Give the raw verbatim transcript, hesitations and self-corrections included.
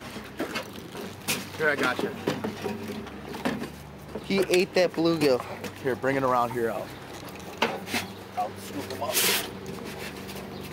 Here, I got you. He ate that bluegill. Here, bring it around here. I'll, I'll scoop him up.